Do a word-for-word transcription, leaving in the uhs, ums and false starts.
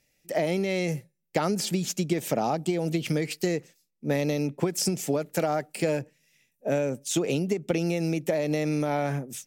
Eine ganz wichtige Frage und ich möchte meinen kurzen Vortrag äh, zu Ende bringen mit einem äh,